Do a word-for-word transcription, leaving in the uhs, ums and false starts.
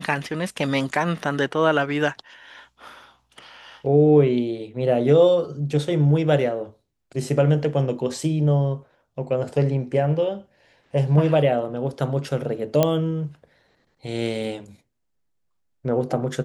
canciones que me encantan de toda la vida. Uy, mira, yo, yo soy muy variado, principalmente cuando cocino o cuando estoy limpiando, es muy variado. Me gusta mucho el reggaetón, eh, me gusta mucho